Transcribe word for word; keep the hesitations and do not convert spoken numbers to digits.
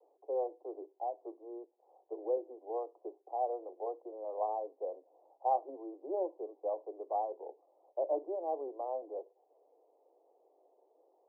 character, his attributes, the way he works, his pattern of working in our lives, and how he reveals himself in the Bible. Again, I remind us,